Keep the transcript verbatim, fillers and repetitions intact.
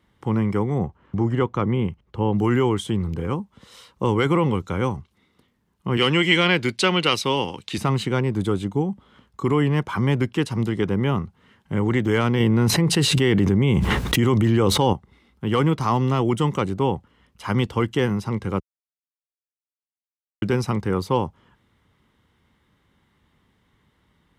보낸 경우 무기력감이 더 몰려올 수 있는데요. 어, 왜 그런 걸까요? 어, 연휴 기간에 늦잠을 자서 기상시간이 늦어지고 그로 인해 밤에 늦게 잠들게 되면 우리 뇌 안에 있는 생체시계의 리듬이 뒤로 밀려서 연휴 다음날 오전까지도 잠이 덜 깬 상태가 된 상태여서